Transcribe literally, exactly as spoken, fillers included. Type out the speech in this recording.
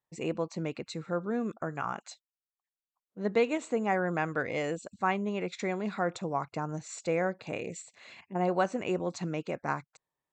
was able to make it to her room or not. The biggest thing I remember is finding it extremely hard to walk down the staircase, and I wasn't able to make it back